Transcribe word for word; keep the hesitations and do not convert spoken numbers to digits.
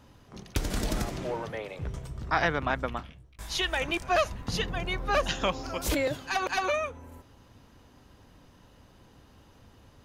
Four remaining. Ah, Evan, Evan, ma. Shoot my nipples! Shoot my nipples! Ow, ow.